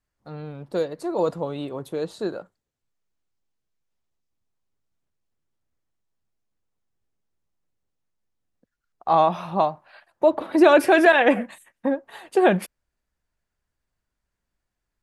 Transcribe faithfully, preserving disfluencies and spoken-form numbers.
嗯，对，这个我同意，我觉得是的。哦，好，不过公交车站